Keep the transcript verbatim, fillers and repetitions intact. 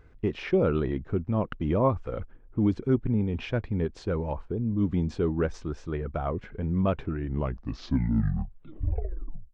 It surely could not be Arthur, who was opening and shutting it so often, moving so restlessly about, and muttering like the saloon.